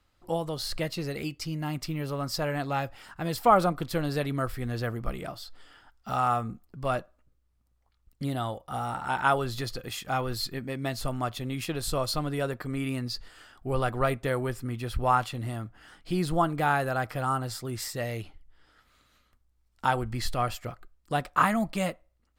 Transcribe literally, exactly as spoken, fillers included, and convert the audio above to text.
all those sketches at eighteen, nineteen years old on Saturday Night Live. I mean, as far as I'm concerned, there's Eddie Murphy and there's everybody else. Um, but, you know, uh, I, I was just, I was, it, it meant so much. And you should have saw some of the other comedians were like right there with me just watching him. He's one guy that I could honestly say I would be starstruck. Like, I don't get,